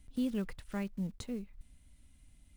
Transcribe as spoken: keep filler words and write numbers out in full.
He looked frightened too.